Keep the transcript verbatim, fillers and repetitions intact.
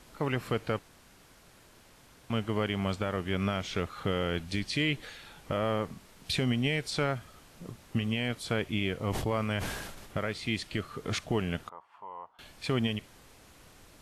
Яковлев, это мы говорим о здоровье наших детей. Все меняется, меняются и планы российских школьников. Сегодня они